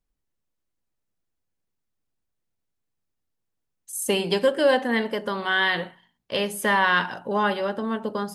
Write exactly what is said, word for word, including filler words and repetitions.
Sí, yo creo que voy a tener que tomar esa, wow, yo voy a tomar tu consejo